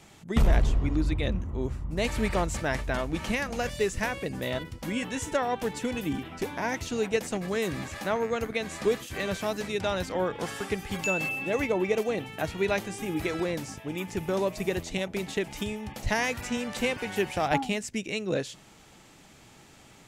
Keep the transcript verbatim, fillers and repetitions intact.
Rematch, we lose again. Oof. Next week on SmackDown, we can't let this happen, man. We this is our opportunity to actually get some wins. Now we're going up against Butch and Ashante the Adonis, or, or freaking Pete Dunne. There we go, we get a win. That's what we like to see. We get wins. We need to build up to get a championship team, tag team championship shot. I can't speak English.